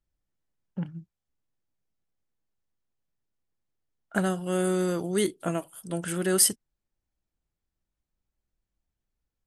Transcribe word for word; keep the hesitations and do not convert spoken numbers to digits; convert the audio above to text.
Mhm. Alors, euh, oui, alors, donc je voulais aussi